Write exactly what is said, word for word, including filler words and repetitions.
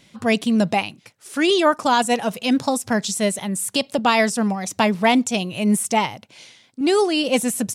Breaking the bank. Free your closet of impulse purchases and skip the buyer's remorse by renting instead. Nuuly is a subscription